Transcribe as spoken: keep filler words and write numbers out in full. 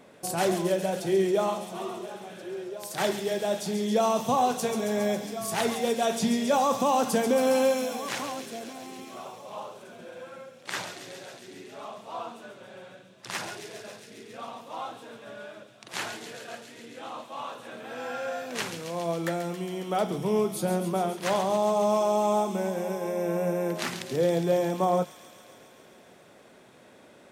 سيدتي يا سيدتي يا فاطمة سيدتي يا فاطمة عالمی مبهوت مقامت دل ما